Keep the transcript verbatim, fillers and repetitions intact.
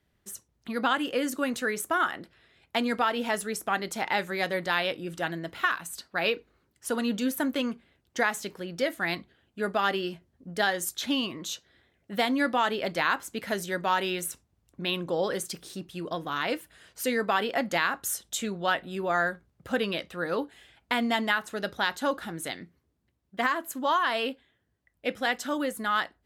your body is going to respond. And your body has responded to every other diet you've done in the past, right? So when you do something drastically different, your body does change. Then your body adapts because your body's main goal is to keep you alive. So your body adapts to what you are putting it through. And then that's where the plateau comes in. That's why a plateau is not